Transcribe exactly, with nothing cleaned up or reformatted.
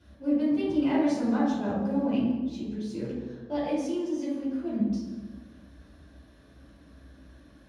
We've been thinking ever so much about going," she pursued, "but it seems as if we couldn't."